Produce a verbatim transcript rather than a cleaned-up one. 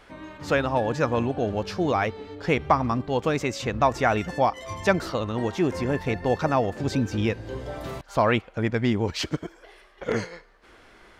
所以的话，我就想说，如果我出来可以帮忙多赚一些钱到家里的话，这样可能我就有机会可以多看到我父亲几眼。Sorry， a little bit 我